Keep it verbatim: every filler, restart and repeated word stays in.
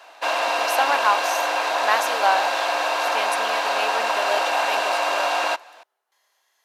Summer House, Massey Lodge, stands near the neighboring village of Inglesboro.